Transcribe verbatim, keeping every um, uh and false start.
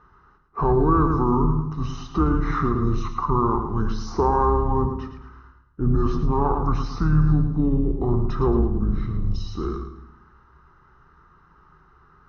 However, the station is currently silent and is not receivable on television set.